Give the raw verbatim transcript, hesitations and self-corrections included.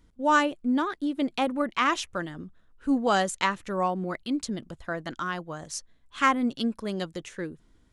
Why, not even Edward Ashburnham, who was, after all, more intimate with her than I was, had an inkling of the truth.